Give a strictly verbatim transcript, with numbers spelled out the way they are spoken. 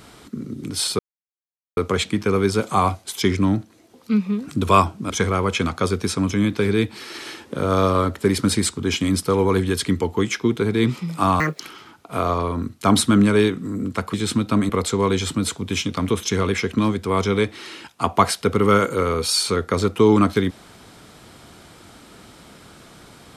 z pražské televize a Střižnu. Mm-hmm. Dva přehrávače na kazety samozřejmě tehdy, který jsme si skutečně instalovali v dětském pokojičku tehdy a Uh, tam jsme měli takový, že jsme tam i pracovali, že jsme skutečně tam to střihali všechno, vytvářeli a pak teprve uh, s kazetou, na který